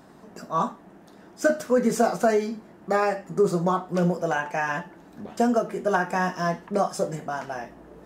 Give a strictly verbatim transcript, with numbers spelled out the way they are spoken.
đó rất thôi chỉ sợ xây đa tu sầm bọt nơi một tờ là cá chẳng có cái tờ là cá ai đọ sợ để bàn này